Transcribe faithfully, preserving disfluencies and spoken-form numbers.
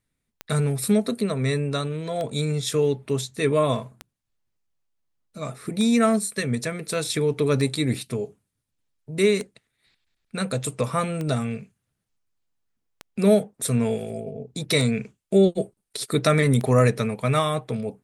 あの、その時の面談の印象としては、だからフリーランスでめちゃめちゃ仕事ができる人で、なんかちょっと判断の、その、意見を聞くために来られたのかなと思っ